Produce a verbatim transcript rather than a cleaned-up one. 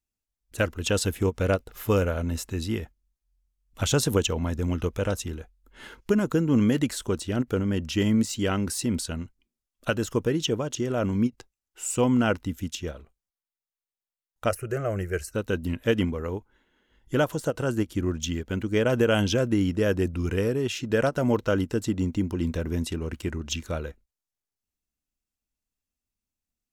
Ți-ar plăcea să fii operat fără anestezie? Așa se făceau mai de mult operațiile. Până când un medic scoțian pe nume James Young Simpson a descoperit ceva ce el a numit somn artificial. Ca student la Universitatea din Edinburgh, el a fost atras de chirurgie pentru că era deranjat de ideea de durere și de rata mortalității din timpul intervențiilor chirurgicale.